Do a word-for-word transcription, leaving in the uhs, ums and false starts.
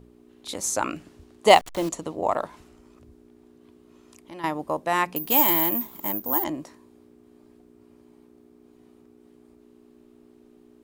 just some depth into the water. And I will go back again and blend.